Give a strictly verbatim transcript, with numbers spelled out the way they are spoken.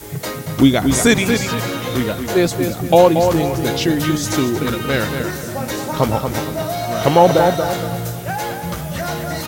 We got, we got cities, cities, we got this, we got all these things that you're used to in America. Come on, come on, come on back.